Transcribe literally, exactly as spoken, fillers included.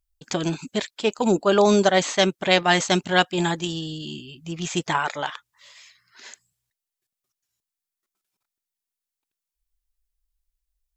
perché comunque Londra è sempre, vale sempre la pena di, di visitarla.